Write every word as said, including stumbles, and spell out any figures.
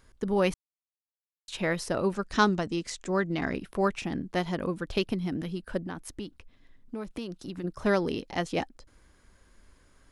The boy sat in his chair, so overcome by the extraordinary fortune that had overtaken him that he could not speak, nor think even clearly as yet.